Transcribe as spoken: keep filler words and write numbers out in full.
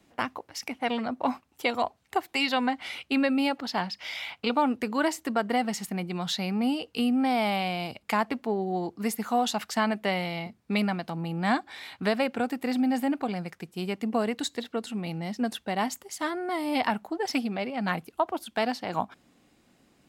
τάκοπες και θέλω να πω κι εγώ. Ταυτίζομαι, είμαι μία από εσάς. Λοιπόν, την κούραση την παντρεύεσαι στην εγκυμοσύνη. Είναι κάτι που δυστυχώς αυξάνεται μήνα με το μήνα. Βέβαια, οι πρώτοι τρεις μήνες δεν είναι πολύ ενδεικτικοί, γιατί μπορεί τους τρεις πρώτους μήνες να τους περάσετε σαν αρκούδα σε χειμερή ανάρκη, όπως τους πέρασα εγώ.